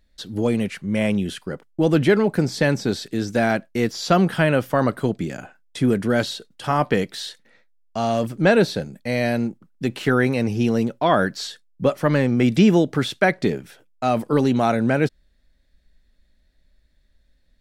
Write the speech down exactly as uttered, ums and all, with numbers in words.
Voynich manuscript? Well, the general consensus is that it's some kind of pharmacopoeia to address topics of medicine and the curing and healing arts, but from a medieval perspective of early modern medicine.